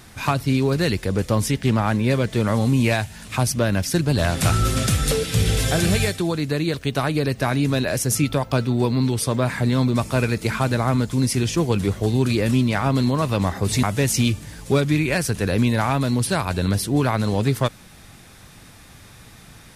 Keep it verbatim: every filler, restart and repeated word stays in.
حاثي وذلك بالتنسيق مع النيابة العمومية حسب نفس البلاغ. الهيئة والإدارية القطاعية للتعليم الأساسي تعقد منذ صباح اليوم بمقر الاتحاد العام التونسي للشغل بحضور أمين عام المنظمة حسين عباسي وبرئاسة الأمين العام المساعد المسؤول عن الوظيفة